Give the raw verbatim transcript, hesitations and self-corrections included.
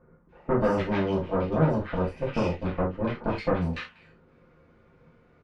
Все должны быть возможности рассчитывать на поддержку страны.